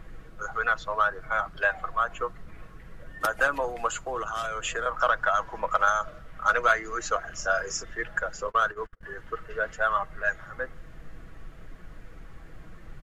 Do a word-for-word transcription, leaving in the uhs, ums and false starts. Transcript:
madaxweynaha Soomaaliya Maxamed Cabdullaahi Farmaajo maadaama uu mashquul ahaa shirar qaranka ah ku maqnaa anigu ayuu soo xilsaaray safiirka Soomaaliya ee Turkiga Jaamac Abdullaahi Maxamed